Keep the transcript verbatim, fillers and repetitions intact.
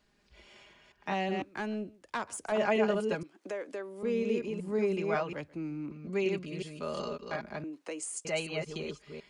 Um, and apps, I, I love them. They're they're really, really well written, really beautiful, and, and they stay with you.